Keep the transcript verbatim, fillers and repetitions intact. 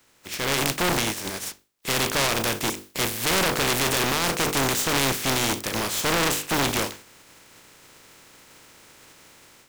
crescere il tuo business. E ricordati, è vero che le vie del marketing sono infinite, ma solo lo studio